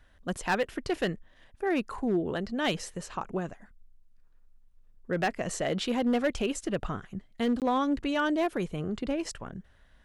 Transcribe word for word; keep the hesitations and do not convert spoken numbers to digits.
Let's have it for tiffin. Very cool and nice this hot weather." Rebecca said she had never tasted a pine, and longed beyond everything to taste one.